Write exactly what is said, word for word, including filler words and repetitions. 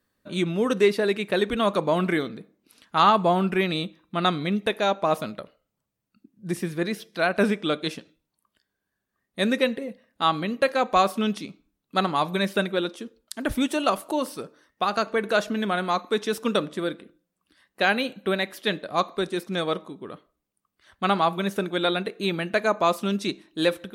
ఈ మూడు దేశాలకి కలిపిన ఒక బౌండరీ ఉంది. ఆ బౌండరీని మనం మింటకా పాస్ అంటాం. This is very strategic location. ఎందుకంటే ఆ మింటకా పాస్ నుంచి మనం ఆఫ్ఘనిస్తాన్కి వెళ్ళొచ్చు. అంటే ఫ్యూచర్లో అఫ్కోర్స్ పాక్ ఆక్యుపైడ్ కాశ్మీర్ని మనం ఆక్యుపై చేసుకుంటాం చివరికి, కానీ టు అన్ ఎక్స్టెంట్ ఆక్యుపై చేసుకునే వరకు కూడా మనం ఆఫ్ఘనిస్తాన్కి వెళ్ళాలంటే ఈ మింటకా పాస్ నుంచి లెఫ్ట్